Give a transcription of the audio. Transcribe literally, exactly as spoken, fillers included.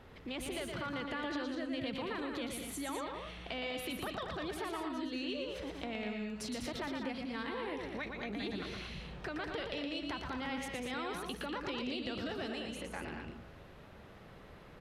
Merci de prendre le temps aujourd'hui de venir répondre à nos questions. Euh, c'est pas ton premier salon du livre. Euh, tu l'as fait l'année dernière. Oui, oui. Comment tu as aimé ta première expérience et comment tu as aimé de revenir cette année?